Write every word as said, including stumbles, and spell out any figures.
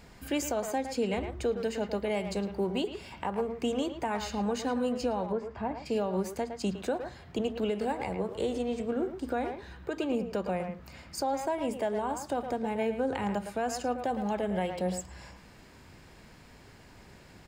Jeffrey saucer ছিলেন চোদ্দ শতকের একজন কবি এবং তিনি তার সমসাময়িক যে অবস্থা সেই অবস্থার চিত্র তিনি তুলে ধরেন এবং এই জিনিসগুলো কি করেন প্রতিনিধিত্ব করেন। Saucer is the last of the মেডিয়েভাল and the first of the modern writers.